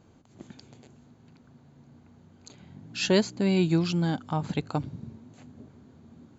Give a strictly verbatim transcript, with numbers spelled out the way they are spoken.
шествие южная африка